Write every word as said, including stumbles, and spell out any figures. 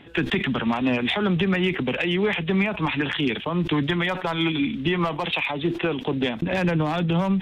تكبر، معناها الحلم ديما يكبر، اي واحد ديما يطمح للخير، فهمت، وديما يطلع ديما برشا حاجات القدام. انا نوعدهم